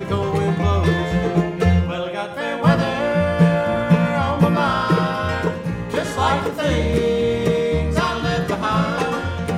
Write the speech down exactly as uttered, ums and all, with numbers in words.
Cold wind blows. Well, I got fair weather on my mind, just like the things I left behind.